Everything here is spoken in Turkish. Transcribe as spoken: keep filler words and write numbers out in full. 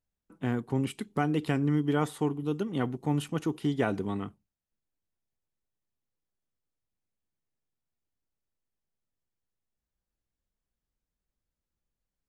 e, konuştuk. Ben de kendimi biraz sorguladım. Ya bu konuşma çok iyi geldi bana.